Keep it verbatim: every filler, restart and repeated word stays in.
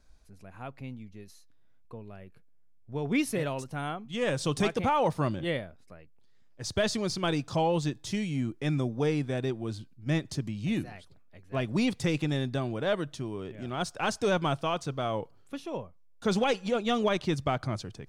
So it's like, how can you just go like, well, we say it all the time. Yeah, so take the power from it. Yeah, it's like, especially when somebody calls it to you in the way that it was meant to be used. Exactly. Exactly. Like we've taken it and done whatever to it. Yeah. You know, I, st- I still have my thoughts about for sure. Because white young, young white kids buy concert tickets.